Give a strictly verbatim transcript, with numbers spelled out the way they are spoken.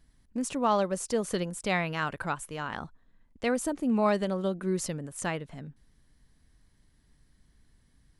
Mister Waller was still sitting staring out across the aisle. There was something more than a little gruesome in the sight of him.